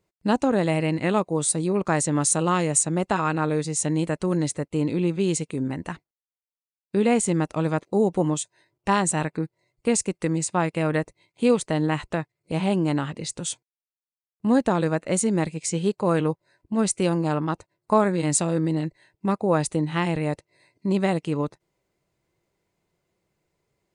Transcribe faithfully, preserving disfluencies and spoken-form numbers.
Nature-lehden elokuussa julkaisemassa laajassa meta-analyysissä niitä tunnistettiin yli viisikymmentä. Yleisimmät olivat uupumus, päänsärky, keskittymisvaikeudet, hiusten lähtö ja hengenahdistus. Muita olivat esimerkiksi hikoilu, muistiongelmat, korvien soiminen, makuaistin häiriöt, nivelkivut,